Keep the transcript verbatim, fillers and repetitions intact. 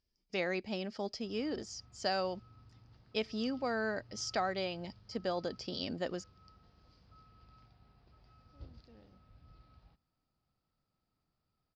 very painful to use. So if you were starting to build a team that was